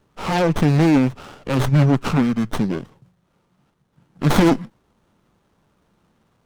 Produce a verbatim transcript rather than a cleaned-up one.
how to live as we were created to live. And so,